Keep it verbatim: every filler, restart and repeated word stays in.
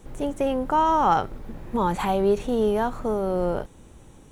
จริงๆก็หมอใช้วิธีก็คือ